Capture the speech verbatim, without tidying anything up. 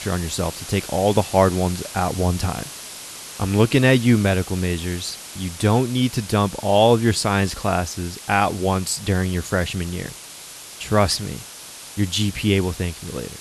on yourself to take all the hard ones at one time. I'm looking at you, medical majors. You don't need to dump all of your science classes at once during your freshman year. Trust me, your G P A will thank me later.